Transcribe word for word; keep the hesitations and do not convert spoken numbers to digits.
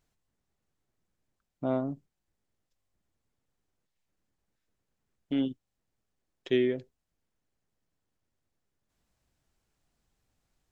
हाँ। हम्म। ठीक है।